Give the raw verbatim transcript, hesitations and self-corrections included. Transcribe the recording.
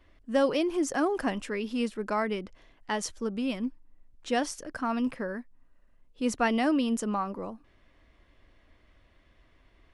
though in his own country he is regarded as plebeian, just a common cur. He is by no means a mongrel.